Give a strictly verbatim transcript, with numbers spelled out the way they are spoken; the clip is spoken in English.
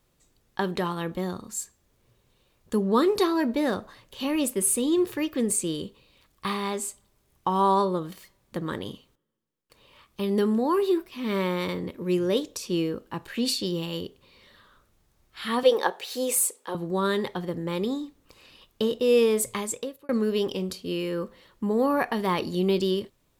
of dollar bills. The one dollar bill carries the same frequency as all of the money. And the more you can relate to, appreciate, having a piece of one of the many, it is as if we're moving into more of that unity